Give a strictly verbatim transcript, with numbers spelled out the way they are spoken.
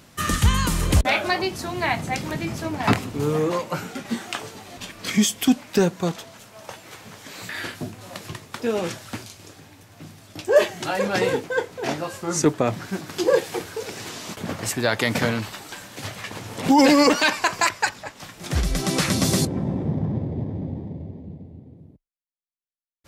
Zeig mal die Zunge, zeig mal die Zunge. Ja. Bist du deppert? Du. Nein, immerhin. Super. Ich würde auch gern können.